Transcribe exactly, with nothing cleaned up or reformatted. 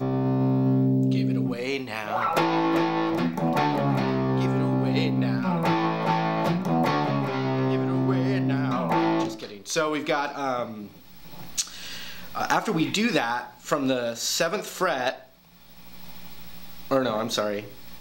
Give it away now. Give it away now. Give it away now. Just kidding. So we've got, um, uh, after we do that, from the seventh fret, or no, I'm sorry.